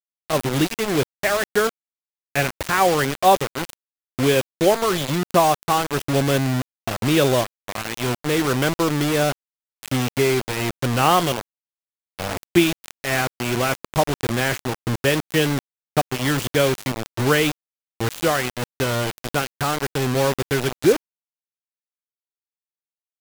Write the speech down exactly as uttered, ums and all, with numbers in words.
of leading with character and empowering others with former Utah Congresswoman uh, Mia Love. Uh, you may remember Mia. She gave a phenomenal uh, speech at the last Republican National Convention a couple of years ago. She was great. We're sorry that uh, she's not in Congress anymore, but there's a good